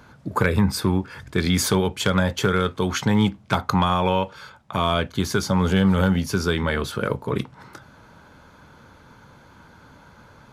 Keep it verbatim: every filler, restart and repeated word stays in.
Ukrajinců, kteří jsou občané ČR, to už není tak málo a ti se samozřejmě mnohem více zajímají o své okolí.